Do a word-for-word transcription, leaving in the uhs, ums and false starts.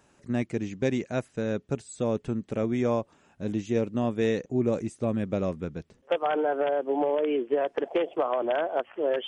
نکرجبری اف پرسا تنترویا لجيرناوي أولى إسلامي بلاف ببت. طبعا بمواي زيادة بيش معنا